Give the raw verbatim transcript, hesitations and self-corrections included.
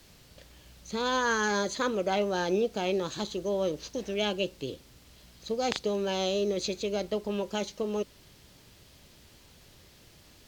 さあ侍はにかいのはしごを引きずり上げて、そが人前の父がどこもかしこも